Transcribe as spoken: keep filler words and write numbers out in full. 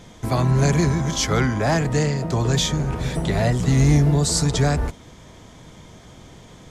Vanları çöllerde dolaşır, geldiğim o sıcak